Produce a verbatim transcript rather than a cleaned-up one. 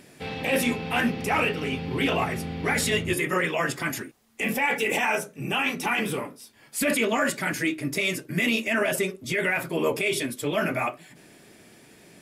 As you undoubtedly realize, Russia is a very large country. In fact, it has nine time zones. Such a large country contains many interesting geographical locations to learn about.